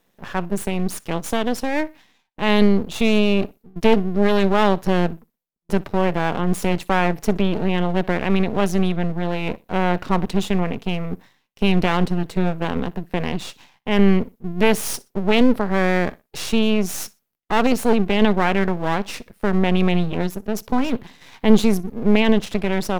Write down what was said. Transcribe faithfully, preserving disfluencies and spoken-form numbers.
have the same skill set as her. And she did really well to deploy that on stage five to beat Liana Lippert. I mean, it wasn't even really a competition when it came came down to the two of them at the finish. And this win for her, she's obviously been a rider to watch for many, many years at this point, and she's managed to get herself